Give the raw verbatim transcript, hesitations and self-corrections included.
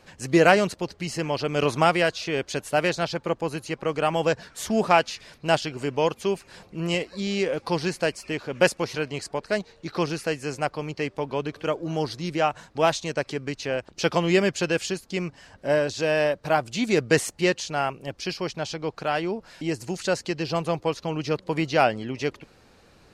Zbierając podpisy możemy rozmawiać, przedstawiać nasze propozycje programowe, słuchać naszych wyborców i korzystać z tych bezpośrednich spotkań i korzystać ze znakomitej pogody, która umożliwia właśnie takie bycie. Przekonujemy przede wszystkim, że prawdziwie bezpieczna przyszłość naszego kraju jest wówczas, kiedy rządzą Polską ludzie odpowiedzialni, ludzie,